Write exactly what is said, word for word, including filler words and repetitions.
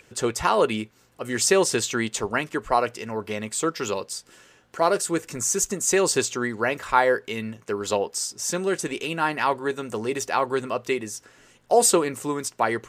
the totality of your sales history to rank your product in organic search results. Products with consistent sales history rank higher in the results. Similar to the A nine algorithm, the latest algorithm update is also influenced by your